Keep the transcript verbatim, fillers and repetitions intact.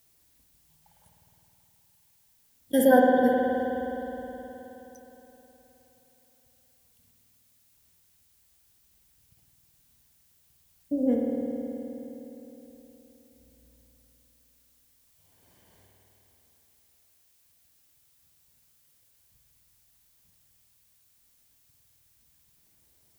Esatto. Mh-mh.